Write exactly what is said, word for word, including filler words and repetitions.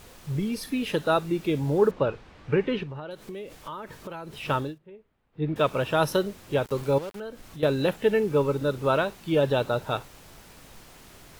बीसवीं शताब्दी के मोड़ पर ब्रिटिश भारत में आठ प्रांत शामिल थे, जिनका प्रशासन या तो गवर्नर या लेफ्टिनेंट गवर्नर द्वारा किया जाता था।